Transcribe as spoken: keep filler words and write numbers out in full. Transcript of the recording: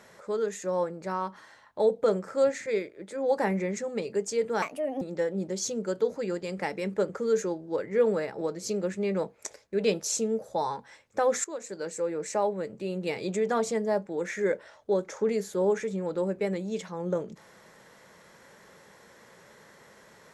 科的时候，你知道，我本科是，就是我感觉人生每个阶段，就是你的你的性格都会有点改变。本科的时候，我认为我的性格是那种有点轻狂，到硕士的时候有稍稳定一点，一直到现在博士，我处理所有事情我都会变得异常冷。